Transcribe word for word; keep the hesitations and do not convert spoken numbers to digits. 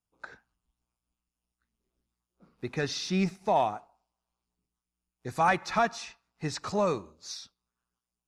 because she thought, if I touch his clothes,